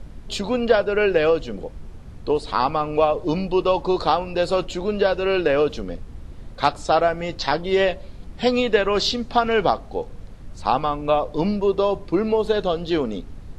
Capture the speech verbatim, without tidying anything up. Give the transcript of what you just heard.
죽은 자들을 내어주고 또 사망과 음부도 그 가운데서 죽은 자들을 내어주매 각 사람이 자기의 행위대로 심판을 받고 사망과 음부도 불못에 던지우니